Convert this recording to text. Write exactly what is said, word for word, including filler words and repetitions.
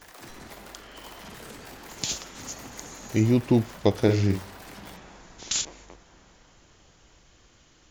ютуб покажи